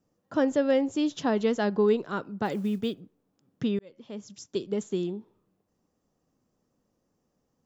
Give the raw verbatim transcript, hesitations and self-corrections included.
conservancy charges are going up but rebate period has stayed the same